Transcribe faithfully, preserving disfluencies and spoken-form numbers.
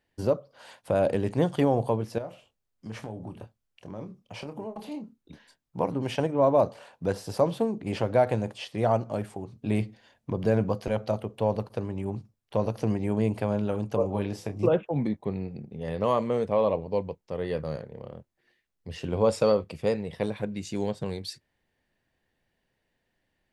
بالظبط. فالاتنين قيمة مقابل سعر مش موجودة، تمام، عشان نكون واضحين. برضو مش هنكذب على بعض. بس سامسونج يشجعك انك تشتريه عن ايفون. ليه؟ مبدئيا البطارية بتاعته بتقعد اكتر من يوم، بتقعد اكتر من يومين كمان لو انت موبايل لسه جديد. الايفون بيكون يعني نوعا ما متعود على موضوع البطاريه ده، يعني ما مش اللي هو سبب كفايه ان يخلي حد يسيبه مثلا ويمسك